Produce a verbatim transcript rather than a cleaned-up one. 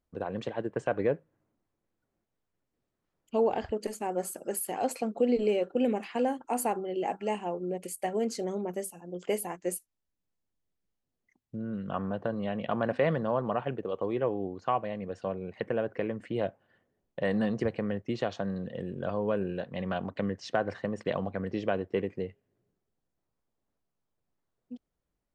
ما بتعلمش لحد التاسع بجد؟ هو اخره تسعة بس بس اصلا كل اللي كل مرحلة اصعب من اللي قبلها، وما تستهونش ان هم تسعة، دول تسعة تسعة. امم عامة يعني، اما انا فاهم ان هو المراحل بتبقى طويلة وصعبة يعني، بس هو الحتة اللي أنا بتكلم فيها ان انت ما كملتيش عشان اللي هو ال... يعني ما ما كملتيش بعد الخامس ليه، او ما كملتيش بعد التالت ليه؟